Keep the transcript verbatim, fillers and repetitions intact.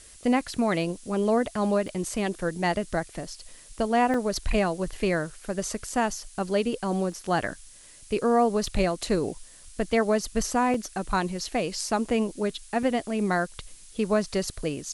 The next morning, when Lord Elmwood and Sandford met at breakfast, the latter was pale with fear for the success of Lady Elmwood's letter. The Earl was pale too, but there was besides upon his face something which evidently marked he was displeased.